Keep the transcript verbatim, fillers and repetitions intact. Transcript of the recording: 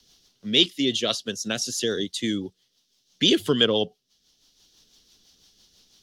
make the adjustments necessary to be a formidable